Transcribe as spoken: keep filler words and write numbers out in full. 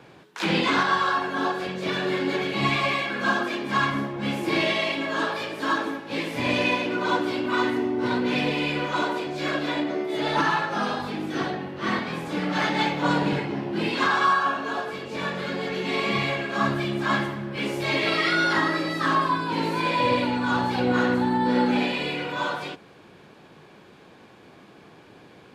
We are revolting children living in revolting times. We sing revolting songs, you sing revolting rhymes. We'll be revolting children till our revolting's done. And it's true when they call you. We are revolting children living in revolting times. We sing revolting songs, you sing revolting rhymes. We'll be